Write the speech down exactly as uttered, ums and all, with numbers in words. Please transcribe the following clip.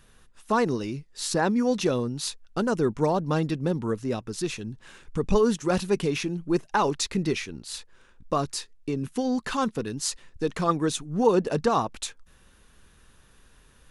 Finally, Samuel Jones, another broad-minded member of the opposition, proposed ratification without conditions, but in full confidence that Congress would adopt